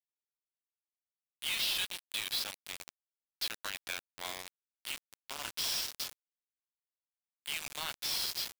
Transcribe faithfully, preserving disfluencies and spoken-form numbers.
you shouldn't do something to right that wrong. You must. You must.